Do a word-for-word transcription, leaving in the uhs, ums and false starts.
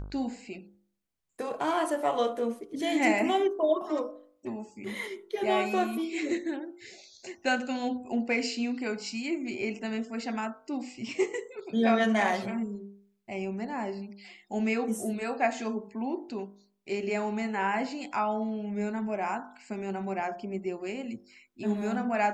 Tufi. Tu... Ah, você falou Tufi. Gente, que É, nome fofo. Tufi. Que E nome aí, fofinho. tanto como um peixinho que eu tive, ele também foi chamado Tufi, por Em causa do homenagem. cachorrinho. É em homenagem. O meu, o Isso. meu cachorro Pluto, ele é homenagem ao meu namorado, que foi meu namorado que me deu ele, e o meu Aham. namorado